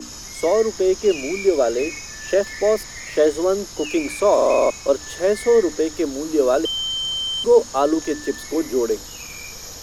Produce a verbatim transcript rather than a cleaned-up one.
सौ रुपये के मूल्य वाले शेफ़बॉस शेज़वान कुकिंग सॉस और छह सौ रुपये के मूल्य वाले गो आलू के चिप्स को जोड़ें।